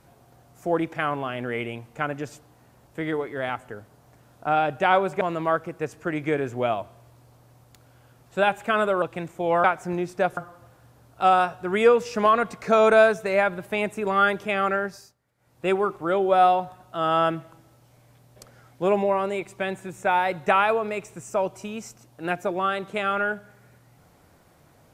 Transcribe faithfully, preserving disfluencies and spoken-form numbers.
forty pound line rating. Kind of just figure what you're after. Uh, Daiwa's got on the market that's pretty good as well. So that's kind of the looking for. Got some new stuff. Uh, the reels, Shimano Takotas, they have the fancy line counters. They work real well. Um, a little more on the expensive side. Daiwa makes the Saltiste, and that's a line counter.